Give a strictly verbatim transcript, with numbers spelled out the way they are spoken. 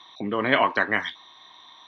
ผมโดนให้ออกจากงาน